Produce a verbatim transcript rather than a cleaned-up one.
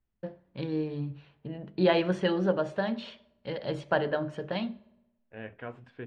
E, e aí você usa bastante esse paredão que você tem? É, casa de